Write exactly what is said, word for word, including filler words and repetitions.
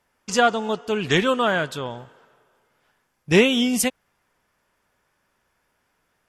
의지하던 것들 내려놔야죠. 내 인생